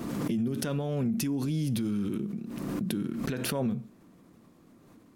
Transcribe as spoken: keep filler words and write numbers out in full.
et notamment une théorie de, de plateforme